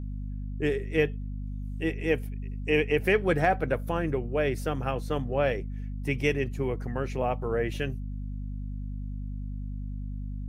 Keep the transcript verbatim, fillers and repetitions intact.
It, it if if it would happen to find a way somehow, some way to get into a commercial operation,